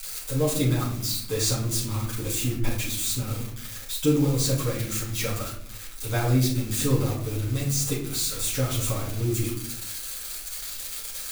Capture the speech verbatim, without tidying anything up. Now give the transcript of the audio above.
The lofty mountains, their summits marked with a few patches of snow, stood well separated from each other, the valleys being filled up with an immense thickness of stratified alluvium.